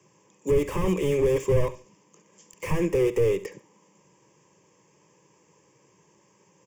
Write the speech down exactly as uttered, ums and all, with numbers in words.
We come in with a candidate.